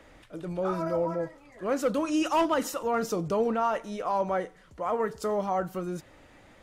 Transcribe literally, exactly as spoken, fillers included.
The most normal. Lorenzo, don't eat all my stuff. Lorenzo, do not eat all my. Bro, I worked so hard for this.